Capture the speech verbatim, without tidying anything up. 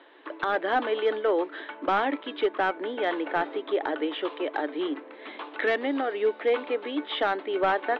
आधा मिलियन लोग बाढ़ की चेतावनी या निकासी के आदेशों के अधीन। क्रेमलिन और यूक्रेन के बीच शांति वार्ता